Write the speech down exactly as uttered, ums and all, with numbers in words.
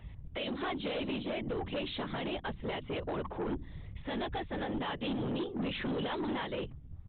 तेव्हा जय विजय दोघे शहाणे असल्याचे ओळखून सनक सनंदादी मुनी विष्णूला म्हणाले,